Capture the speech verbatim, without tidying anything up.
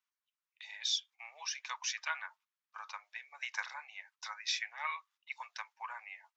És música occitana, però també mediterrània, tradicional i contemporània.